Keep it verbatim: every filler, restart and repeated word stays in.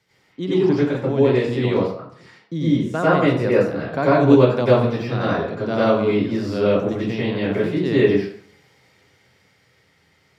или уже как-то более серьезно. И самое интересное, как было, когда вы начинали, когда вы из увлечения граффити решили